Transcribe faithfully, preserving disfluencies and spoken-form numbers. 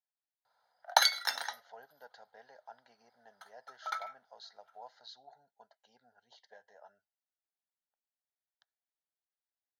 Die in folgender Tabelle angegebenen Werte stammen aus Laborversuchen und geben Richtwerte an.